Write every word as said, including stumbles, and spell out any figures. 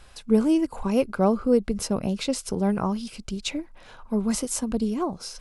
Really the quiet girl who had been so anxious to learn all he could teach her? Or was it somebody else?